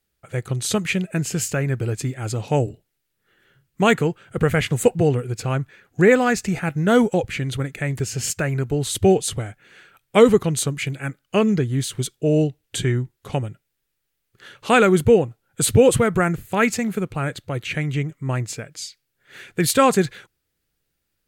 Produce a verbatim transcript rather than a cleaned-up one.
their consumption and sustainability as a whole. Michael, a professional footballer at the time, realised he had no options when it came to sustainable sportswear. Overconsumption and underuse was all too common. Hilo was born, a sportswear brand fighting for the planet by changing mindsets. They've started